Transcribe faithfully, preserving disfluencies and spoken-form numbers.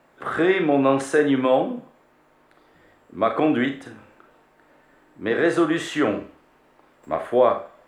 Près mon enseignement, ma conduite, mes résolutions, ma foi